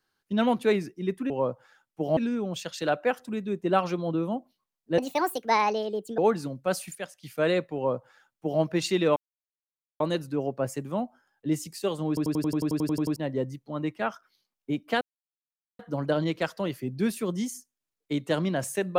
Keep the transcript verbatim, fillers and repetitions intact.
Finalement, tu vois, ils, ils les tous les pour, euh, pour rentrer, les deux ont cherché la paire, tous les deux étaient largement devant. La La différence, c'est que bah, les, les Timberwolves, ils n'ont pas su faire ce qu'il fallait pour, euh, pour empêcher les Hornets de repasser devant. Les Sixers ont aussi, il y a dix points d'écart. Et quatre dans le dernier quart-temps, il fait deux sur dix et il termine à sept balles